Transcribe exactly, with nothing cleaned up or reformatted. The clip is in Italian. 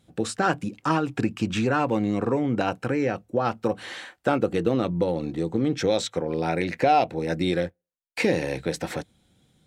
postati, altri che giravano in ronda a tre, a quattro, tanto che don Abbondio cominciò a scrollare il capo e a dire: «Che è questa faccenda?